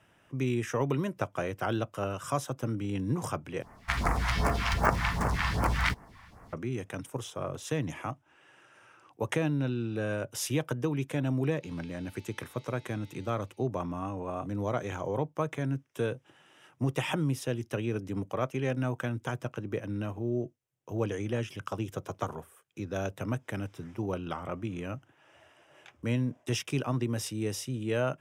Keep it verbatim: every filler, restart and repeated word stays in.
بشعوب المنطقة، يتعلق خاصة بالنخب العربية. كانت فرصة سانحة، وكان السياق الدولي كان ملائما، لأن في تلك الفترة كانت إدارة أوباما ومن ورائها أوروبا كانت متحمسة للتغيير الديمقراطي، لأنه كانت تعتقد بأنه هو العلاج لقضية التطرف. إذا تمكنت الدول العربية من تشكيل أنظمة سياسية